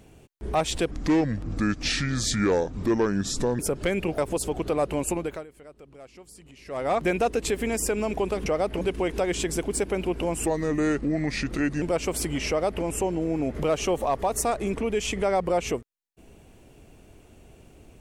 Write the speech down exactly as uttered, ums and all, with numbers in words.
Așteptăm decizia de la instanță pentru că a fost făcută la tronsonul de cale ferată Brașov-Sighișoara. De îndată ce vine, semnăm contractul de proiectare și execuție pentru tronsoanele unu și trei din Brașov-Sighișoara. Tronsonul unu Brașov-Apața include și gara Brașov.